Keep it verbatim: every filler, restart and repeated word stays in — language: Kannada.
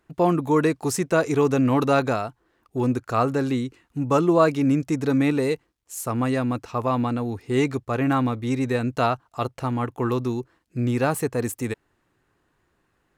ಕಾಂಪೌಂಡ್ ಗೋಡೆ ಕುಸಿತಾ ಇರೋದನ್ ನೋಡ್ದಾಗ, ಒಂದ್ ಕಾಲ್ದಲ್ಲಿ ಬಲ್ವಾಗಿ ನಿಂತಿದ್ರ ಮೇಲೆ ಸಮಯ ಮತ್ ಹವಾಮಾನವು ಹೇಗ್ ಪರಿಣಾಮ ಬೀರಿದೆ ಅಂತ ಅರ್ಥಮಾಡ್ಕೊಳ್ಳೋದು ನಿರಾಸೆ ತರಿಸ್ತಿದೆ.